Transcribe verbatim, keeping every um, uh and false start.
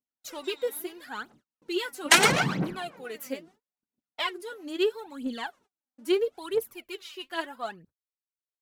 ছবিতে সিনহা প্রিয়া চরিত্রে অভিনয় করেছেন একজন নিরীহ মহিলা যিনি পরিস্থিতির শিকার হন।